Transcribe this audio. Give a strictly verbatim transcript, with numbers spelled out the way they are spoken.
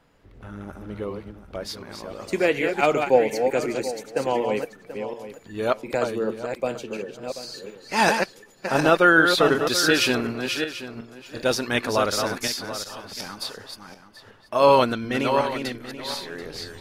Uh, let me go buy some ammo. Too bad you're out of bolts because we just took them all away from the field. Yep. Because we're a bunch of jerks. Nope. Yeah. Another sort of decision. It doesn't make a lot of sense. Oh, and the mini rocket. Are you serious?